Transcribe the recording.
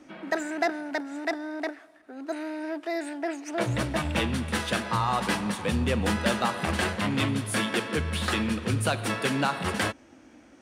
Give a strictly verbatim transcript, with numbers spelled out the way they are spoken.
Endlich am Abend, wenn der Mond erwacht, nimmt sie ihr Püppchen und sagt gute Nacht.